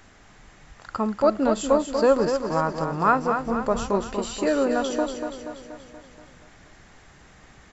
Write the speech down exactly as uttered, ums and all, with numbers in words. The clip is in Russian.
Компот нашел целый склад алмазов, он пошел в пещеру и нашел